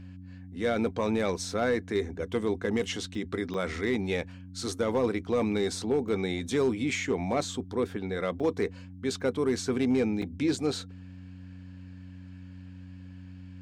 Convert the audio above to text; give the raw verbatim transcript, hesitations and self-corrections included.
Я наполнял сайты, готовил коммерческие предложения, создавал рекламные слоганы и делал еще массу профильной работы, без которой современный бизнес